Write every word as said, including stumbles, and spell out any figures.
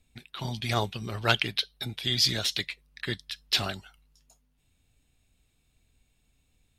called the album a ragged, enthusiastic good time.